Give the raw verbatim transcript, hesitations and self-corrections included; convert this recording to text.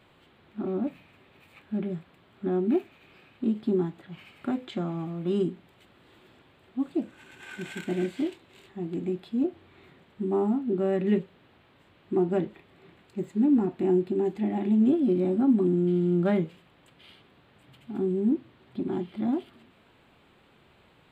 और र में एक ही मात्रा कचौड़ी। ओके, इसी तरह से आगे देखिए मगल, मगल इसमें माँ पे अंग की मात्रा डालेंगे, ये जाएगा मंगल। अंग की मात्रा